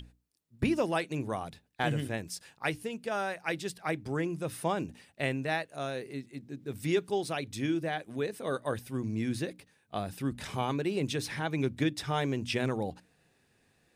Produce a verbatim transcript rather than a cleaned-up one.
be the lightning rod at mm-hmm. events. I think uh, I just I bring the fun, and that uh, it, it, the vehicles I do that with are, are through music, uh, through comedy, and just having a good time in general.